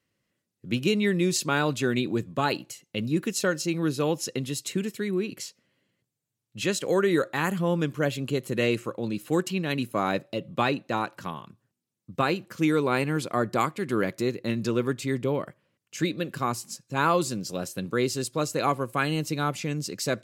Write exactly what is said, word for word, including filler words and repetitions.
Begin your new smile journey with Byte, and you could start seeing results in just two to three weeks. Just order your at-home impression kit today for only fourteen ninety-five dollars at byte dot com. Byte clear liners are doctor-directed and delivered to your door. Treatment costs thousands less than braces, plus they offer financing options, accept